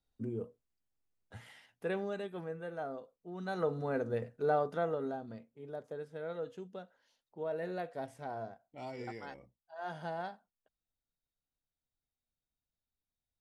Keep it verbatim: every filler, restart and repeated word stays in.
Digo, tres mujeres comiendo helado, una lo muerde, la otra lo lame y la tercera lo chupa. ¿Cuál es la casada? Ay, La ma- Dios. Ajá.